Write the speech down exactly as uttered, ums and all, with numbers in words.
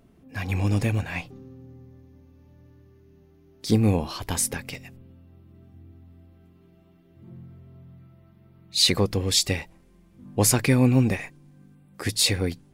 何者でもない。義務を果たすだけ。仕事をして、お酒を飲んで、愚痴を言って、